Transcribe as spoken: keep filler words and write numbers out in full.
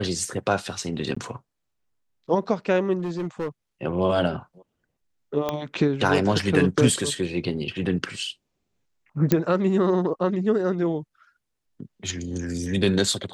j'hésiterai pas à faire ça une deuxième fois. Encore carrément une deuxième fois. Et voilà. Ok, je vois Carrément, très je lui très donne plus que intéressant. ce que j'ai gagné. Je lui donne plus. Je lui donne un million, un million et un euro. Je, je lui donne neuf cent quatre-vingts.